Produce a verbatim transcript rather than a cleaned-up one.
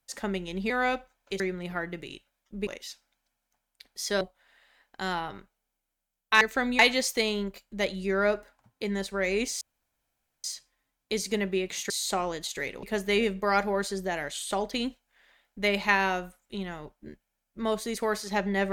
coming in Europe is extremely hard to beat. So, um, I from I just think that Europe in this race is going to be extremely solid straight away because they have brought horses that are salty. They have, you know, most of these horses have never